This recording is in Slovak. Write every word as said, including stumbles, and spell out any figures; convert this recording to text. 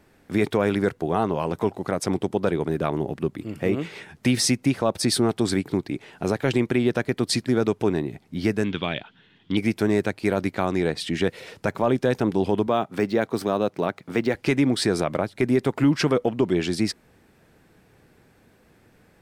Vie to aj Liverpool, áno, ale koľkokrát sa mu to podarilo v nedávnom období. Uh-huh. Hej. Tí, tí chlapci sú na to zvyknutí. A za každým príde takéto citlivé doplnenie. Jeden, dvaja. Nikdy to nie je taký radikálny rez. Čiže tá kvalita je tam dlhodobá, vedia, ako zvládať tlak, vedia, kedy musia zabrať, kedy je to kľúčové obdobie, že získajú